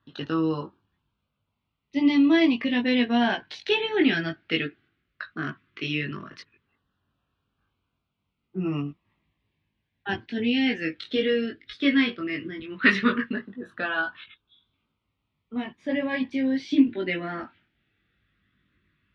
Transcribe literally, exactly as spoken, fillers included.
いけど、いちねんまえに比べれば聞けるようにはなってるかなっていうのは、うん。あ、とりあえず聞ける、聞けないとね、何も始まらないですから、まあ、それは一応進歩では